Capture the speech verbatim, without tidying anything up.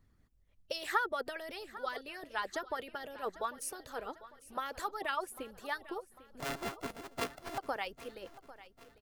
ଏହା ବଦଳରେ ଗ୍ୱାଲିୟର ରାଜପରିବାରର ବଂଶଧର ମାଧବରାଓ ସିନ୍ଧିଆଙ୍କୁ ନିଯୁକ୍ତ କରାଇଥିଲେ ।